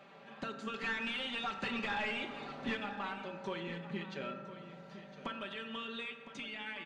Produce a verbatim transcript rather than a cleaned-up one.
từ vừa càng nghe những ngọc tình gái những ngọc bàn tổng cùi phía trở Bắn bởi dương mơ lên thì ai